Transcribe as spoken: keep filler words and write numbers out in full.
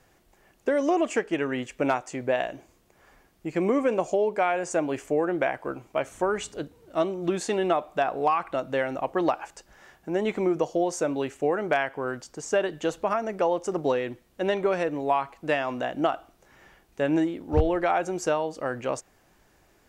They're a little tricky to reach, but not too bad. You can move in the whole guide assembly forward and backward by first unloosening up that lock nut there in the upper left, and then you can move the whole assembly forward and backwards to set it just behind the gullets of the blade, and then go ahead and lock down that nut. Then the roller guides themselves are adjusted.